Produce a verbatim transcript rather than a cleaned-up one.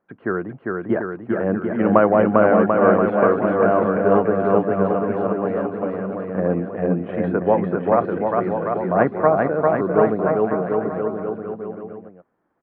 Security, security, yes. security, yes. and yes. you know, my wife, my wife, my wife was starting around building, building, building, building, and and she said, "What was the process? My process for building, building, building, building, building."